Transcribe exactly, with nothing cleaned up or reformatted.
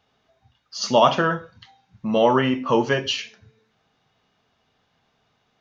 Slaughter, Maury Povich.